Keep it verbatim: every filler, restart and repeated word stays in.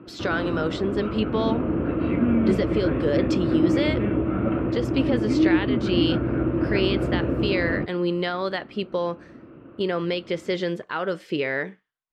strong emotions in people, does it feel good to use it? Just because a strategy creates that fear, and we know that people, you know, make decisions out of fear,